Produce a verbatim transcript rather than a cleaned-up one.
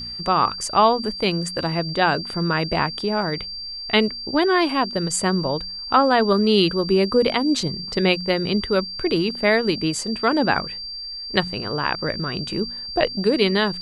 box all the things that I have dug from my backyard, and when I have them assembled, all I will need will be a good engine to make them into a pretty, fairly decent runabout. Nothing elaborate, mind you, but good enough